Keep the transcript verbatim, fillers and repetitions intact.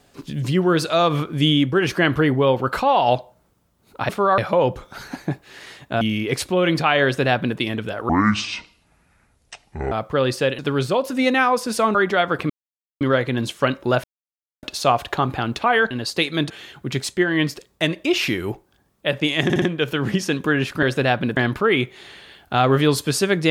viewers of the British Grand Prix will recall, I for I hope, uh, the exploding tires that happened at the end of that race. Uh, Pirelli said, the results of the analysis on Ferrari driver Kimi Räikkönen's front left soft compound tire in a statement which experienced an issue at the end of the recent British Grand Prix that happened at the Grand Prix, uh, reveals specific